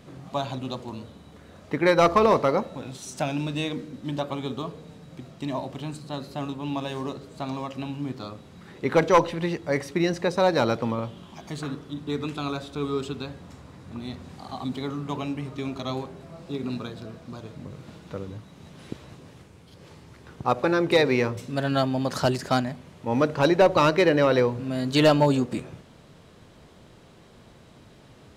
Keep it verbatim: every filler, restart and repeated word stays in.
हात पूर्ण. तिकडे दाखवला होता का? सांगलीमध्ये मी दाखवला गेलो तिने ऑपरेशन सांगितलं पण मला एवढं चांगलं वाटलं म्हणून मिळतं. इकडचा एक्सपिरियन्स कसा झाला तुम्हाला? एकदम चांगला सगळं व्यवस्थित आहे आणि आमच्याकडे लोकांनी इथे येऊन करावं एक नंबर आहे सर भारी. चलो आपका नाम क्या है भैया? मेरा नाम मोहम्मद खालिद खान है. मोहम्मद खालिद आप कहाँ के रहने वाले हो? मैं जिला मऊ यूपी.